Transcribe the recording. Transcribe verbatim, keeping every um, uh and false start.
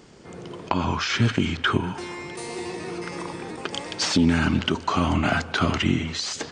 عاشقی تو، سینه‌ام دکان عطاریست.